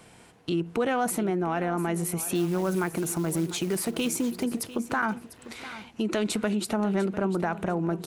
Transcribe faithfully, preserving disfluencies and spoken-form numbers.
E por ela ser menor, ela é mais acessível, as máquinas são mais antigas, só que aí sim tem que disputar. Então, tipo, a gente tava vendo pra mudar pra uma